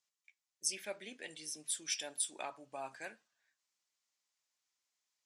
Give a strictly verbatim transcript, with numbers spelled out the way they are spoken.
Sie verblieb in diesem Zustand zu Abu Bakr.